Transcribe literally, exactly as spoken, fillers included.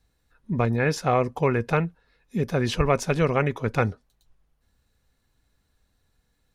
Baina ez alkoholetan eta disolbatzaile organikoetan.